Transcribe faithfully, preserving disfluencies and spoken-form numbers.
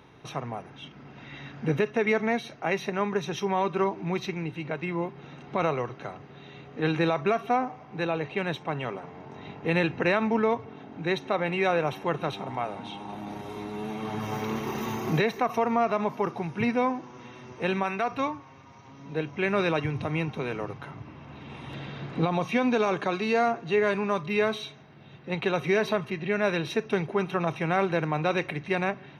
Armadas. Desde este viernes a ese nombre se suma otro muy significativo para Lorca, el de la Plaza de la Legión Española, en el preámbulo de esta avenida de las Fuerzas Armadas. De esta forma damos por cumplido el mandato del Pleno del Ayuntamiento de Lorca. La moción de la Alcaldía llega en unos días en que la ciudad es anfitriona del sexto Encuentro Nacional de Hermandades Cristianas